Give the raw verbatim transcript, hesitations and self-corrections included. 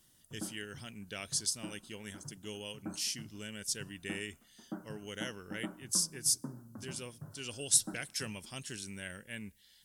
if you're hunting ducks. It's not like you only have to go out and shoot limits every day or whatever, right? It's it's there's a there's a whole spectrum of hunters in there, and